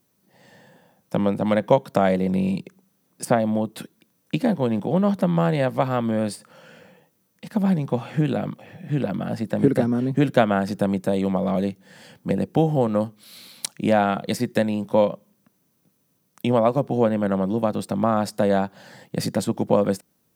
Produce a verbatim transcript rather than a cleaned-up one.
tämmöinen koktaili, niin sai mut ikään kuin, niin kuin unohtamaan ja vähän myös ehkä vähän niin kuin hylä, hylämään sitä, hylkäämään, mitä, niin. hylkäämään sitä, mitä Jumala oli meille puhunut. Ja, ja sitten niin kuin Jumala alkoi puhua nimenomaan luvatusta maasta ja, ja sitä sukupolvesta,